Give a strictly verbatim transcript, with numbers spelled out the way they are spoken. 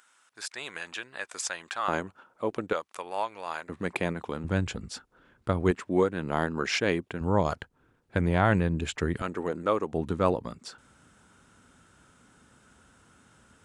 The steam engine, at the same time, opened up the long line of mechanical inventions, by which wood and iron were shaped and wrought, and the iron industry underwent notable developments.